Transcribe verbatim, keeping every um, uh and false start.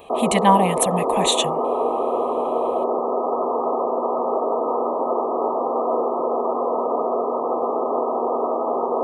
He did not answer my question.